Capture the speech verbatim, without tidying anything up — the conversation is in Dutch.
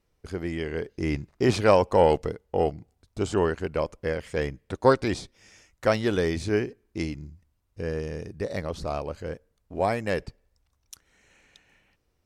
geweren in Israël kopen om te zorgen dat er geen tekort is. Kan je lezen in uh, de Engelstalige Ynet.